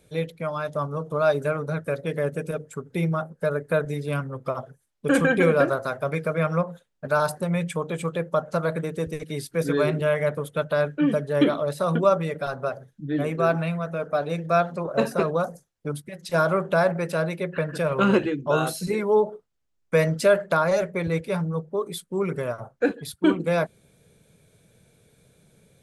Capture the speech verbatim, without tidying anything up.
Late क्यों आए, तो हम लोग थोड़ा इधर उधर करके कहते थे अब छुट्टी मा- कर कर दीजिए हम लोग का, तो छुट्टी हो जाता था। कभी कभी हम लोग रास्ते में छोटे छोटे पत्थर रख देते थे कि इस पे से बहन जाएगा तो उसका टायर दब जाएगा, और ऐसा हुआ भी एक आध बार। कई बार बिल्कुल। नहीं हुआ, तो पर एक बार तो ऐसा हुआ कि उसके चारों टायर बेचारे के पंचर हो गए, अरे और बाप रे। उसी वो पंचर टायर पे लेके हम लोग को स्कूल गया। स्कूल गया